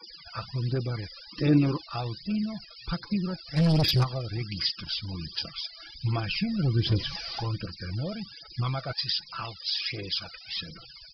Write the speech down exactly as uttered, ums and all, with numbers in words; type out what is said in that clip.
აქვემდებარება ტენორ ალტინო, ფაქტიურად ტენორის მაღალ რეგისტრს მოიცავს. მაშინ, როდესაც კონტრტენორი მამაკაცის ალტს შეესატყვისება.